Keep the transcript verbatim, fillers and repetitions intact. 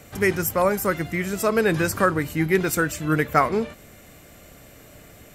Activate Dispelling so I can Fusion Summon and discard with Hugin to search Runic Fountain.